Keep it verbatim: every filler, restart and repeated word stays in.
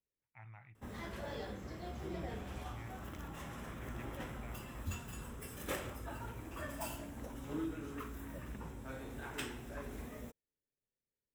anak itu